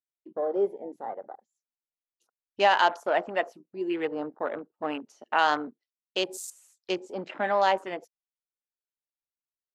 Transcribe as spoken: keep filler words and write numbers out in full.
people. It is inside of us. Yeah, absolutely. I think that's a really, really important point. Um, it's it's internalized and it's